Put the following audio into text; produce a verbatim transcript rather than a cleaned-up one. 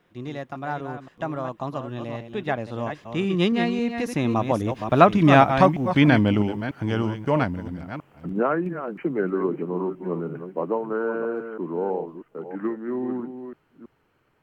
ဒီနေ့လဲသမ္မတတို့တမတော်ကောင်းဆောင်တို့နဲ့လည်းတွေ့ကြတယ်ဆိုတော့ဒီငြိမ်းချမ်းရေးဖြစ်စဉ်မှာပေါ့လေဘယ်လောက်ထိများအထောက်အကူပေးနိုင်မယ်လို့အငယ်တို့ပြောနိုင်မလဲခင်ဗျာအများကြီးဖြစ်မယ်လို့ကျွန်တော်တို့ပြောနေတယ်ဘာကြောင့်လဲဆိုတော့ဒီလိုမျိုး